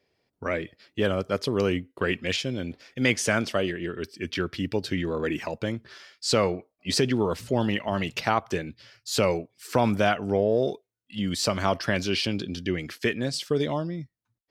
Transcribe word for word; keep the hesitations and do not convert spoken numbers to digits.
Right. Yeah, no, that's a really great mission. And it makes sense, right? You're, you're, it's, it's your people who you're already helping. So you said you were a former Army captain. So from that role, you somehow transitioned into doing fitness for the Army?